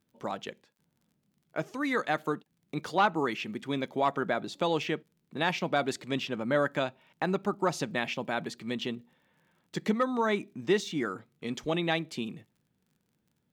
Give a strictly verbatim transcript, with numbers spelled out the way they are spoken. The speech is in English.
project, a three-year effort in collaboration between the Cooperative Baptist Fellowship, the National Baptist Convention of America, and the Progressive National Baptist Convention to commemorate this year, in twenty nineteen,